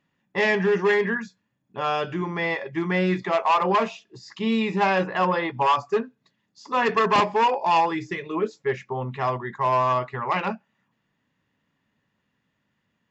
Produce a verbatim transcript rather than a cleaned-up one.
Andrews Rangers. Uh, Dumais, Dumais got Ottawa. Skis has L A Boston. Sniper Buffalo. Ollie Saint Louis. Fishbone Calgary Carolina.